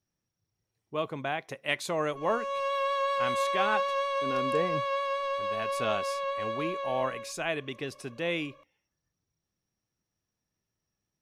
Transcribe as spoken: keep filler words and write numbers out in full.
Welcome back to X R at Work. I'm Scott. And I'm Dane. And that's us. And we are excited because today